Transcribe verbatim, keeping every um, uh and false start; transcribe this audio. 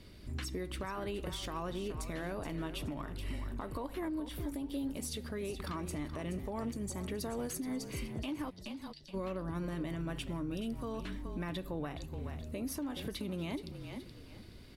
spirituality, astrology, tarot, and much more. Our goal here on Witchful Thinking is to create content that informs and centers our listeners and helps the world around them in a much more meaningful, magical way. Thanks so much for tuning in.